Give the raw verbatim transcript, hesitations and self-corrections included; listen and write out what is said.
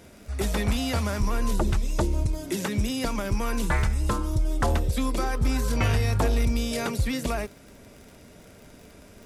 Is it me and my money? Is it me and my money? Two bad beats in my head telling me I'm sweet like